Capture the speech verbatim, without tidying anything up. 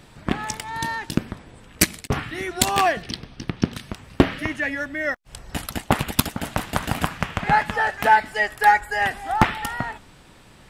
D one! T J, you're a mirror. Texas, Texas, Texas!